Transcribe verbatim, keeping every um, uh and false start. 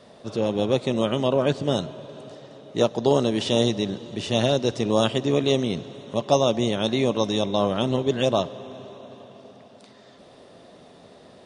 وأبا بكر وعمر وعثمان يقضون بشاهد بشهادة الواحد واليمين، وقضى به علي رضي الله عنه بالعراق.